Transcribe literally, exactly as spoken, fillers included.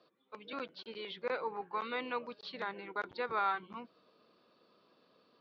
ubyukirijwe ubugome no gukiranirwa by'abantu